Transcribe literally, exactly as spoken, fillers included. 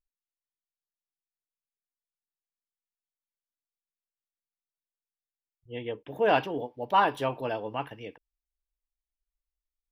也也不会啊，就我我爸只要过来，我妈肯定也跟。